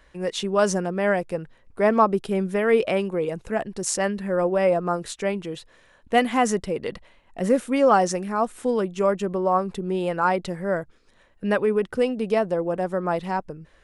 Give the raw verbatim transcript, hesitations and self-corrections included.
that she was an American, Grandma became very angry and threatened to send her away among strangers, then hesitated, as if realizing how fully Georgia belonged to me and I to her, and that we would cling together whatever might happen.